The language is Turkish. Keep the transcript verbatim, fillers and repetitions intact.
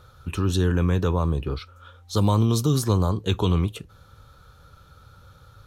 kültürü zehirlemeye devam ediyor. Zamanımızda hızlanan ekonomik